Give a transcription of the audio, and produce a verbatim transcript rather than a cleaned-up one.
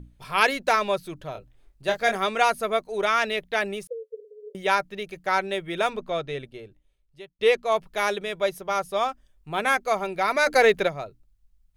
भारी तामस उठल जखन हमरा सभक उड़ान एकटा निस्संदेह यात्रीक कारणे विलम्ब कऽ देल गेल जे टेक ऑफ कालमे बैसबासँ मना कऽ हंगामा करैत रहल।